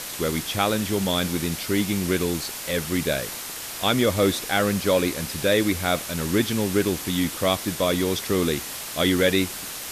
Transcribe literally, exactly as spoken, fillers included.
where we challenge your mind with intriguing riddles every day. I'm your host, Aaron Jolly, and today we have an original riddle for you crafted by yours truly. Are you ready?